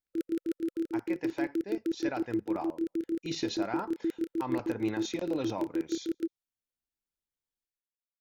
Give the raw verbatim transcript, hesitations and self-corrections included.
Aquest efecte serà temporal i cessarà amb la terminació de les obres.